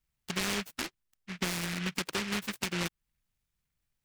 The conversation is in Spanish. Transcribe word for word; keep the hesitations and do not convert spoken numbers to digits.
Para esto, ya nosotros nos estaríamos